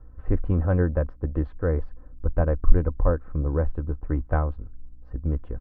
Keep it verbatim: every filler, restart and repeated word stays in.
Fifteen hundred, that's the disgrace, but that I put it apart from the rest of the three thousand, said Mitya.